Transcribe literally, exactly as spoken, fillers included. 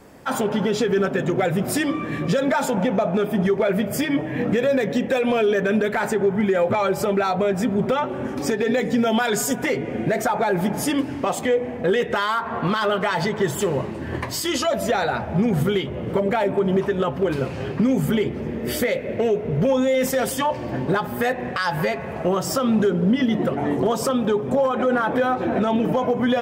Garçon qui gen cheveux dans tête yo pral victime, jeune garçon qui bab dans figure pral victime, gen des nèg qui tellement laid dans des quartiers populaires, on semble à bandit pourtant, c'est des nèg qui n'ont mal cité, nèg ça pral victime parce que l'état mal engagé question. Si jodi a là, nous voulons comme gars économie mettre dans poêle là, nous voulons faire une bonne réinsertion, la fête avec un ensemble de militants, un ensemble de coordonnateurs dans le mouvement populaire.